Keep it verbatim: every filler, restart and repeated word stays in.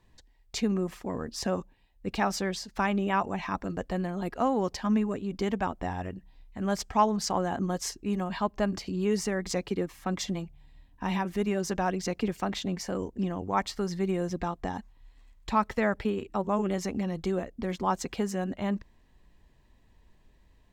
to move forward. So the counselor's finding out what happened, but then they're like, oh, well, tell me what you did about that, and and let's problem solve that, and let's, you know, help them to use their executive functioning. I have videos about executive functioning, so, you know, watch those videos about that. Talk therapy alone isn't going to do it. There's lots of kids in, and